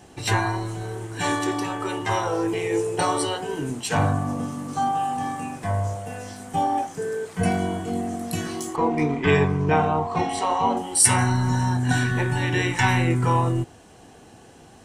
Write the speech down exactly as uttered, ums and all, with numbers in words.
Trăng trôi theo cơn mơ niềm đau dẫn tràn, có bình yên nào không xót xa, em nơi đây hay còn